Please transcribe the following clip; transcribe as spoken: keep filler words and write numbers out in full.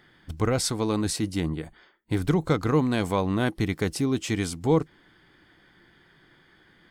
Вбрасывала на сиденье. И вдруг огромная волна перекатила через борт